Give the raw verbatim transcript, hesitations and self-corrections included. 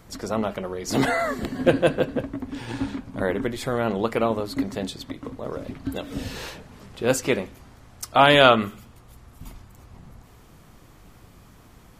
It's because I'm not going to raise them. All right, everybody turn around and look at all those contentious people. All right. No, just kidding. I um.